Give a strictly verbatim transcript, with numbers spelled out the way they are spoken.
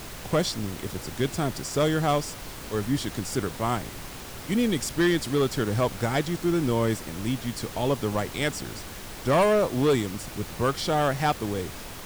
questioning if it's a good time to sell your house or if you should consider buying. You need an experienced realtor to help guide you through the noise and lead you to all of the right answers. Dara Williams with Berkshire Hathaway